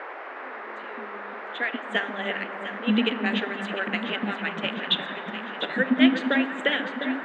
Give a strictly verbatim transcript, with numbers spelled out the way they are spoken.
to try to sell it. I need to get measurements for it. I can't find my tape measure. But her next right step